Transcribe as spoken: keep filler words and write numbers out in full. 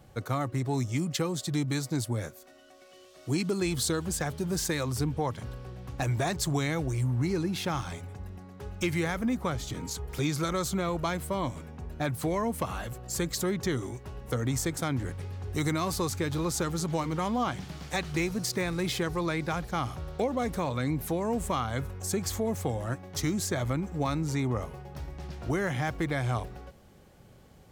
the car people you chose to do business with. We believe service after the sale is important, and that's where we really shine. If you have any questions, please let us know by phone at four oh five, six three two, three six zero zero. You can also schedule a service appointment online at david stanley chevrolet dot com or by calling four oh five, six four four, two seven one zero. We're happy to help.